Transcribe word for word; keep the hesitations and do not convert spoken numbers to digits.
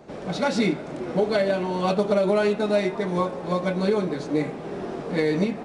しかし今回あの後からご覧いただいてもお分かりのようにですね、えー、日